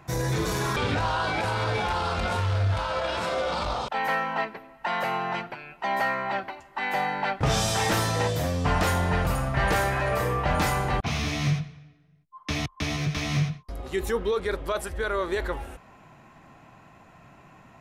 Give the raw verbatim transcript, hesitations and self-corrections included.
YouTube-блогер двадцать первого века.